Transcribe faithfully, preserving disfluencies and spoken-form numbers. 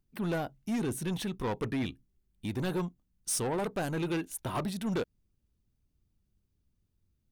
ക്കുള്ള ഈ റെസിഡൻഷ്യൽ പ്രോപ്പർട്ടിയിൽ ഇതിനകം സോളാർ പാനലുകൾ സ്ഥാപിച്ചിട്ടുണ്ട്.